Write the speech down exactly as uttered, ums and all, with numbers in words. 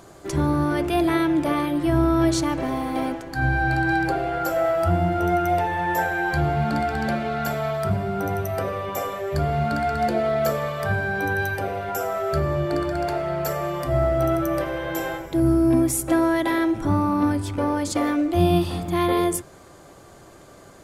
تا دلم دریا شود، دوست دارم پاک باشم بهتر از